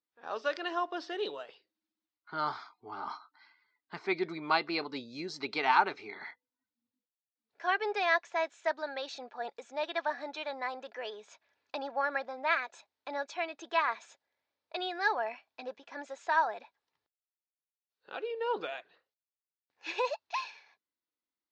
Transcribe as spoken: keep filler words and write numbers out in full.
How's that gonna help us anyway? Oh, well, I figured we might be able to use it to get out of here. Carbon dioxide's sublimation point is negative one hundred nine degrees. Any warmer than that, and it'll turn it to gas. Any lower, and it becomes a solid. How do you know that?